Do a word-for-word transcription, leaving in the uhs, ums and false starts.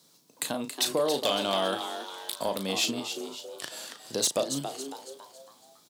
can twirl down our automation with this button.